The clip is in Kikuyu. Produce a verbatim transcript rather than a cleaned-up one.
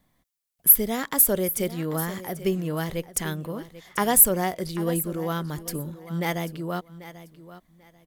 Sera acorete riũa thĩinĩ wa rectangle, agacora riũa igũrũ wa matu na rangi wa